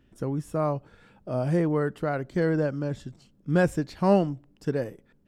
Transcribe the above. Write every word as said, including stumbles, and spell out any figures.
So we saw uh, Hayward try to carry that message message home today.